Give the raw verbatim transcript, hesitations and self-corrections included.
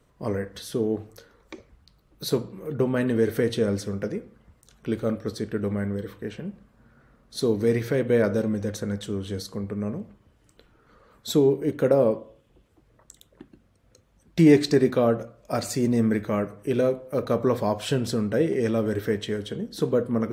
All right. So so డొమైన్ని verify చేయాల్సి ఉంటుంది. Click on proceed to domain verification. So verify by other methods అనేది చూస్ చేసుకుంటున్నాను. So ఇక్కడ TXT record or CNAME record ఇలా couple of options ఉంటాయి ఎలా verify చేయొచ్చని. సో బట్ మనకు